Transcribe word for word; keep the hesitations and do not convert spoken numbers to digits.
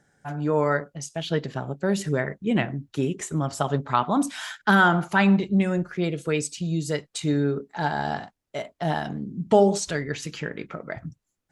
your, especially developers who are, you know, geeks and love solving problems, um, find new and creative ways to use it to uh, um, bolster your security program.